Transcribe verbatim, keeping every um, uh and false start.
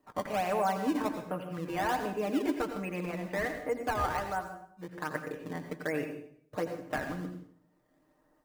okay, well, I need help with social media. Maybe I need a social media manager. And so I love this conversation. That's a great place to start.